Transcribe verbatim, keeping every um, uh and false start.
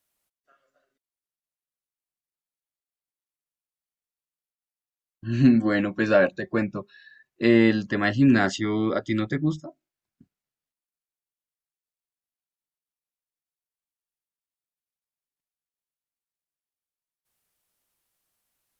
Bueno, pues a ver, te cuento. El tema del gimnasio, ¿a ti no te gusta?